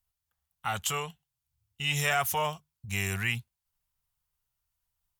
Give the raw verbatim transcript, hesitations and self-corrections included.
achụ ihe afọ ga-eri.